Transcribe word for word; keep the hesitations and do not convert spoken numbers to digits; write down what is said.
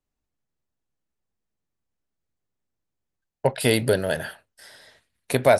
Ok, bueno, era. ¿Qué pasa?